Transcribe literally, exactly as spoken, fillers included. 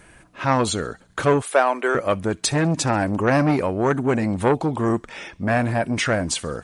Hauser, co-founder of the ten-time Grammy Award-winning vocal group Manhattan Transfer.